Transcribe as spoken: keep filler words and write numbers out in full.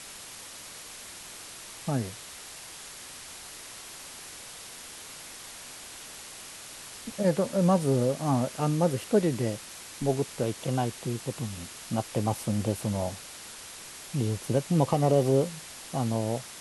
はい。えっと、まず、あ、あまず一人で潜ってはいけないということになってますんで、その技術で、もう必ず、あの、